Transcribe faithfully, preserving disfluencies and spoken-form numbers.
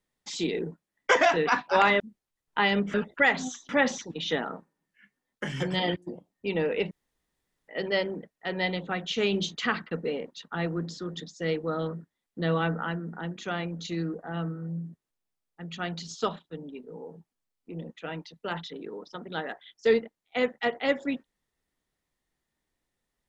you. So, so I am, I am press, press Michelle. And then, you know, if, and then, and then if I change tack a bit, I would sort of say, well, no, I'm, I'm, I'm trying to, um, I'm trying to soften you, or, you know, trying to flatter you, or something like that. So at every